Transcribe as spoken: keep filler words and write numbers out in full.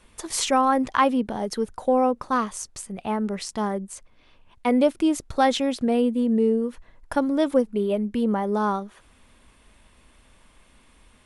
of straw and ivy buds with coral clasps and amber studs. And if these pleasures may thee move, come live with me and be my love.